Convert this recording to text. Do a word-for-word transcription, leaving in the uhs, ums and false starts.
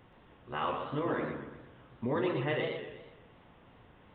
loud snoring, morning headache,